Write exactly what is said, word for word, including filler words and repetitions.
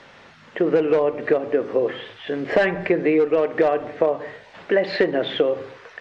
to the Lord God of hosts, and thanking thee, O Lord God, for blessing us so,